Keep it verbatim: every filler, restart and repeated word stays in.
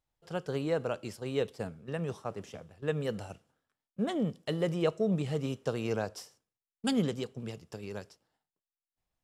فترة غياب رئيس، غياب تام، لم يخاطب شعبه، لم يظهر. من الذي يقوم بهذه التغييرات؟ من الذي يقوم بهذه التغييرات؟